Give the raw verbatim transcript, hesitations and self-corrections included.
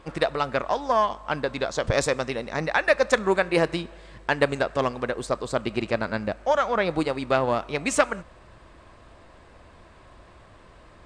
tidak melanggar Allah, Anda tidak P S M, tidak ini, Anda, Anda kecenderungan di hati, Anda minta tolong kepada ustadz-ustadz di kiri kanan Anda, orang-orang yang punya wibawa, yang bisa men